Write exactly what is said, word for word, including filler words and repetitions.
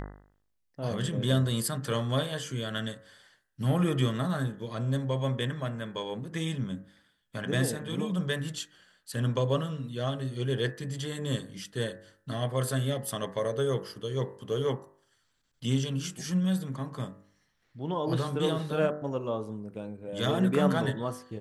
Aynen Abicim bir öyle. anda insan travma yaşıyor yani hani ne oluyor diyorsun lan hani bu annem babam benim annem babam mı değil mi? Yani Değil ben mi? sende öyle Bunu oldum ben hiç senin babanın yani öyle reddedeceğini işte ne yaparsan yap sana para da yok şu da yok bu da yok diyeceğini hiç bu, düşünmezdim kanka. bunu Adam alıştıra bir alıştıra anda yapmaları lazımdı kanka ya. yani Böyle bir kanka anda hani olmaz ki.